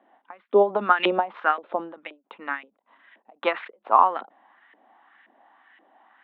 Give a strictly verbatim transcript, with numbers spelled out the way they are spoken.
I stole the money myself from the bank tonight. I guess it's all up.